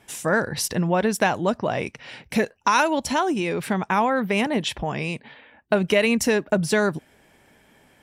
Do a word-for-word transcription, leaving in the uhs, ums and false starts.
first? And what does that look like? 'Cause I will tell you from our vantage point of getting to observe